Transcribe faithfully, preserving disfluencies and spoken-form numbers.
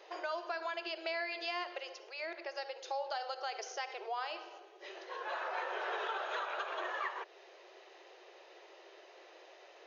I don't know if I want to get married yet, but it's weird because I've been told I look like a second wife.